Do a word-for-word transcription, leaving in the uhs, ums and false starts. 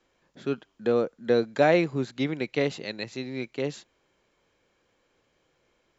So the the guy who's giving the cash and exchanging the cash